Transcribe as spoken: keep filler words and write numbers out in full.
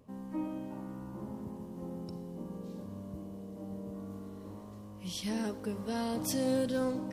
Ich hab gewartet und